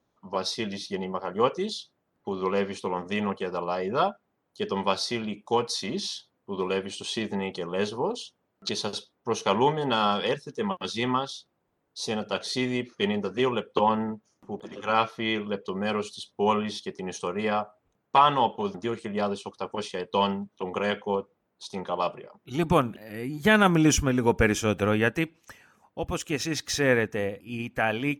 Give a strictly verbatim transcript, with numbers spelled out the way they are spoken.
Βασίλης Γεννημαχαλιώτης, που δουλεύει στο Λονδίνο και Αδελάιδα, και τον Βασίλη Κότσης, που δουλεύει στο Σίδνεϊ και Λέσβος, και σας προσκαλούμε να έρθετε μαζί μας σε ένα ταξίδι πενήντα δύο λεπτών που περιγράφει λεπτομέρως της πόλης και την ιστορία πάνω από δύο χιλιάδες οκτακόσια ετών των Γκρέκο στην Καλάβρια. Λοιπόν, για να μιλήσουμε λίγο περισσότερο, γιατί όπως και εσείς ξέρετε, οι Ιταλοί